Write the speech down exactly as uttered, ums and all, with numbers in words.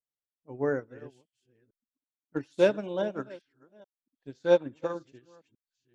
aware of this. There's seven letters to seven churches,